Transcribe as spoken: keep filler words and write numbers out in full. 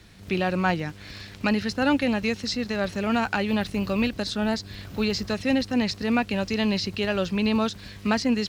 Pilar Maya. Manifestaron que en la diócesis de Barcelona hay unas cinco mil personas cuya situación es tan extrema que no tienen ni siquiera los mínimos más indispensables